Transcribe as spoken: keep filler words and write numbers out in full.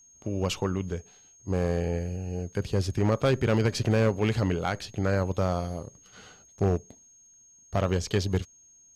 που ασχολούνται με τέτοια ζητήματα. Η πυραμίδα ξεκινάει από πολύ χαμηλά, ξεκινάει από, τα... από παραβιαστικές συμπεριφορές